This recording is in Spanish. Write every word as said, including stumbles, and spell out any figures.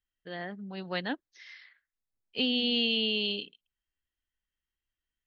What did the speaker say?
¿verdad? Muy buena. Y